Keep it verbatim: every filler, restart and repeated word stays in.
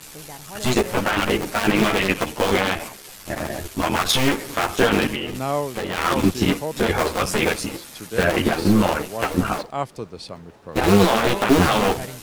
主席同埋我哋帶領我哋讀過嘅誒羅馬書八章裏邊第廿五節最後嗰四個字就係忍耐等候。忍耐等候